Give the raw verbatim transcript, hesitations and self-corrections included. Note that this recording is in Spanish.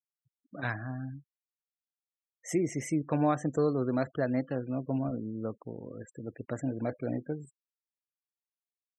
Ajá. Sí, sí, sí, cómo hacen todos los demás planetas, ¿no? Cómo lo, co- este, lo que pasa en los demás planetas.